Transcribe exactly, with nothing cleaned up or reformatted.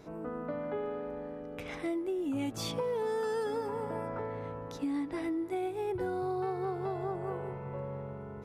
看你的手行咱的路，